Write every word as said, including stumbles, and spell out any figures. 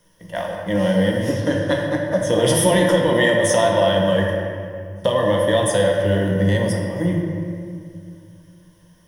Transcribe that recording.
Cali, you know what I mean? So there's a funny clip of me on the sideline, like, Summer, my fiance, after the game was like, "What are you